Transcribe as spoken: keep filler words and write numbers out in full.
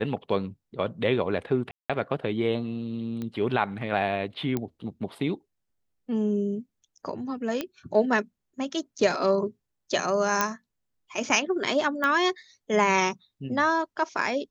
đến một tuần gọi để gọi là thư thả và có thời gian chữa lành hay là chill một một, một xíu. Ừ, cũng hợp lý. Ủa mà mấy cái chợ chợ à, hải sản lúc nãy ông nói á, là Ừ. nó có phải